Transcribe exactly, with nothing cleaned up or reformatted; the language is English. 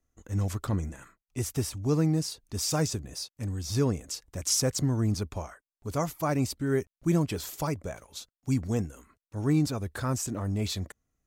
in overcoming them. It's this willingness, decisiveness, and resilience that sets Marines apart. With our fighting spirit, we don't just fight battles, we win them. Marines are the constant our nation